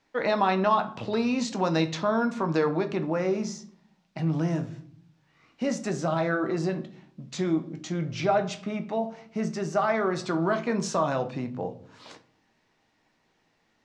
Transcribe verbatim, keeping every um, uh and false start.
Am I not pleased when they turn from their wicked ways and live? His desire isn't to, to judge people. His desire is to reconcile people.